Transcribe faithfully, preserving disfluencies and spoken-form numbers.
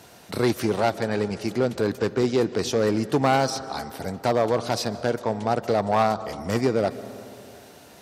Rifirrafe en el hemiciclo entre el P P y el P S O E. El I T U Más ha enfrentado a Borja Semper con Marc Lamoa en medio de la